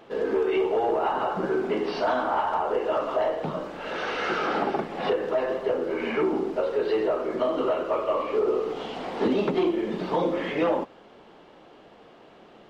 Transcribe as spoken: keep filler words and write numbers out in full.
Le héros, a, le médecin avec un prêtre. C'est pas le terme de joue, parce que ces arguments ne valent pas grand-chose. L'idée d'une fonction